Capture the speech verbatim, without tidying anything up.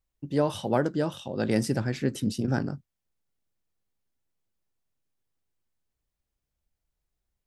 比较好玩的、比较好的，联系的还是挺频繁的。